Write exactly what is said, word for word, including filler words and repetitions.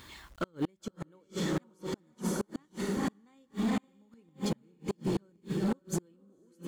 Ở Lê Châu, Hà Nội hay một số tòa nhà chung cư khác, hiện nay mô hình trở nên tinh vi hơn, lớp dưới mũ